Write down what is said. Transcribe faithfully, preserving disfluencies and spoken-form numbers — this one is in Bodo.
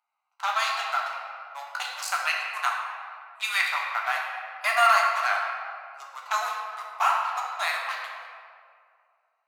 थाबाय होननानै नंखायखौ साननायनि उनाव इउ एस आव थानाय एन आर आइफोरा गोमोथावै गोबां बिबांनि माइरं बायदोंमोन।